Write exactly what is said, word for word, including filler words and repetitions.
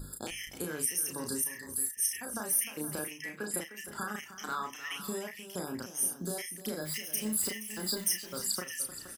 irresistible desire by thinking that the prime of here and that get us instant attention.